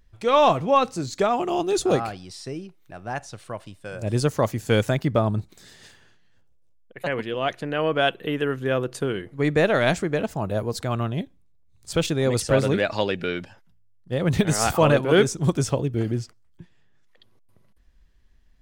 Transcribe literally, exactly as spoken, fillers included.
God, what is going on this week? Ah, you see? Now that's a frothy fur. That is a frothy fur. Thank you, Barman. Okay, would you like to know about either of the other two? We better, Ash. We better find out what's going on here. Especially the Elvis Presley. about Holly Boob. Yeah, we need to right, find Holly out what this, what this Holly Boob is.